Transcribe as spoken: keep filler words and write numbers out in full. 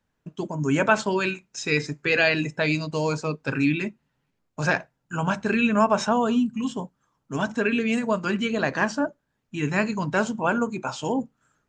Tú, cuando ya pasó, él se desespera, él está viendo todo eso terrible. O sea, lo más terrible no ha pasado ahí incluso. Lo más terrible viene cuando él llega a la casa y le tenga que contar a su papá lo que pasó.